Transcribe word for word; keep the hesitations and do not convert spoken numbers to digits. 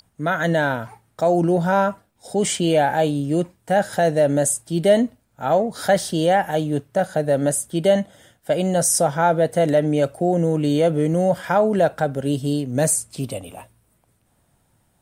معنى قولها خشي أن يتخذ مسجدا أو خشي أن يتخذ مسجدا فإن الصحابة لم يكونوا ليبنوا حول قبره مسجدا.